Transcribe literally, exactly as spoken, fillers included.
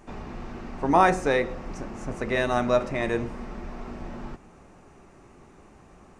For my sake, since again I'm left-handed,